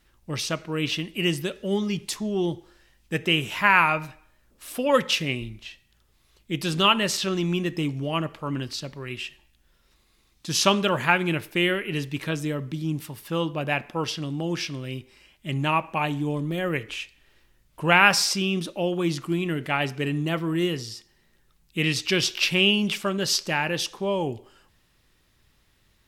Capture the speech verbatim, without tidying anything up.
or separation. It is the only tool that they have for change. It does not necessarily mean that they want a permanent separation. To some that are having an affair, it is because they are being fulfilled by that person emotionally and not by your marriage. Grass seems always greener, guys, but it never is. It is just change from the status quo.